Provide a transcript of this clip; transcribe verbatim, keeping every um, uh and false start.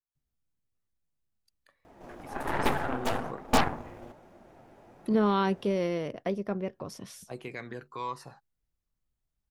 Quizás te suena algo mejor. No, hay que, hay que cambiar cosas. Hay que cambiar cosas.